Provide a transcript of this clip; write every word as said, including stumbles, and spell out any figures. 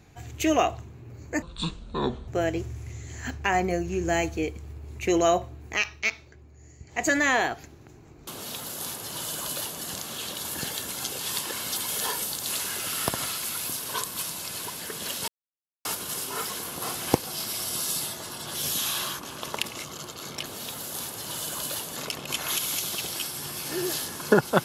Chulo. Buddy, I know you like it. Chulo. Ah, ah. That's enough.